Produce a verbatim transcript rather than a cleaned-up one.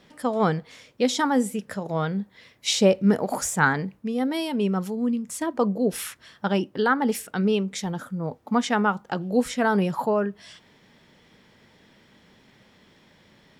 זיכרון, יש שם זיכרון שמאוחסן מימי ימים, אבל הוא נמצא בגוף. הרי למה לפעמים כשאנחנו, כמו שאמרת, הגוף שלנו יכול